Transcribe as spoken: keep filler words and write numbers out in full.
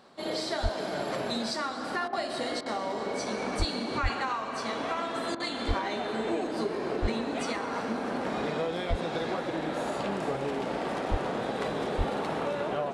设以上三位选手，请尽快到前方司令台服务组领奖。 No.